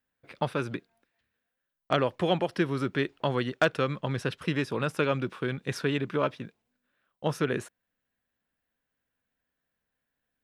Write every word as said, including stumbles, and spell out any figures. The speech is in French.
en phase B. Alors, pour remporter vos E P, envoyez Atom en message privé sur l'Instagram de Prune et soyez les plus rapides. On se laisse.